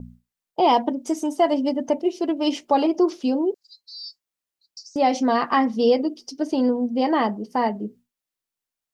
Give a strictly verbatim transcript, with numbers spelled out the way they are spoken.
É, pra ser sincera, às vezes eu até prefiro ver spoiler do filme e asmar a ver do que, tipo assim, não ver nada, sabe?